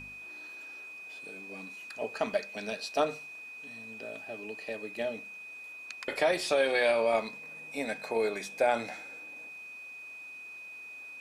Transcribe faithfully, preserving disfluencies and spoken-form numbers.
So um, I'll come back when that's done and uh, have a look how we're going. Okay, so our um, inner coil is done.